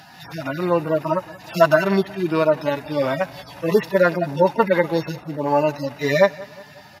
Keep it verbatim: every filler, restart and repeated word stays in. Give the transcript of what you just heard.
रगल load रहा था साधारण मिट्टी द्वारा तैयार किया हुआ है। और इस तरह का बॉक्स अगर कोई बनवाना चाहते हैं